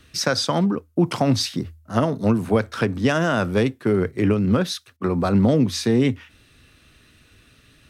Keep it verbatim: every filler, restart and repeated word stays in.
Ça semble outrancier. Hein, on le voit très bien avec euh, Elon Musk, globalement, où c'est